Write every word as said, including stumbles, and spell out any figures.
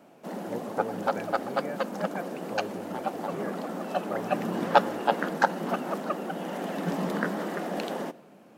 Multiple independent media have had deployed in recent years,